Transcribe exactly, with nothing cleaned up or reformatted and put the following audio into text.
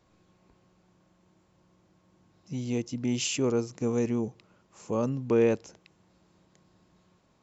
я тебе еще раз говорю фонбет